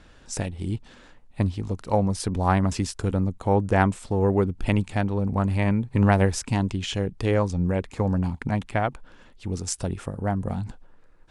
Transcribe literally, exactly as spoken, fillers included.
said he, and he looked almost sublime as he stood on the cold, damp floor with a penny candle in one hand, in rather scanty shirt tails and red Kilmarnock nightcap. He was a study for a Rembrandt.